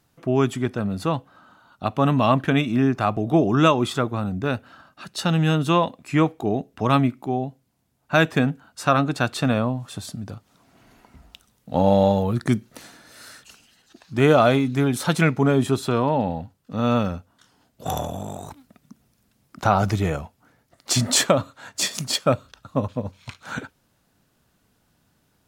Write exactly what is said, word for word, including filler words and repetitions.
보호해주겠다면서 아빠는 마음 편히 일 다 보고 올라오시라고 하는데 하찮으면서 귀엽고 보람있고 하여튼 사랑 그 자체네요 하셨습니다. 어, 그 내 아이들 사진을 보내주셨어요. 네. 오, 다 아들이에요. 진짜 진짜